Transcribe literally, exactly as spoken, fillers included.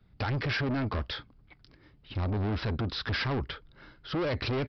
Dankeschön an Gott. Ich habe wohl verdutzt geschaut. So erklärt